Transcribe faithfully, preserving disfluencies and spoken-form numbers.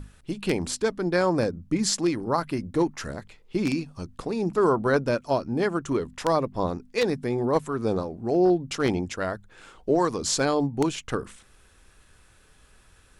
He came stepping down that beastly rocky goat track, he, a clean thoroughbred that ought never to have trod upon anything rougher than a rolled training track or the sound bush turf.